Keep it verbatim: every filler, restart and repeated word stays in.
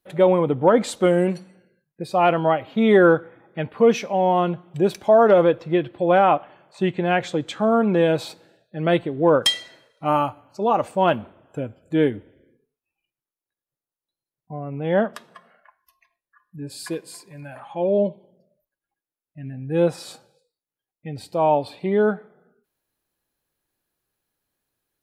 to go in with a brake spoon, this item right here, and push on this part of it to get it to pull out so you can actually turn this and make it work. Uh, it's a lot of fun to do. On there, this sits in that hole, and then this installs here.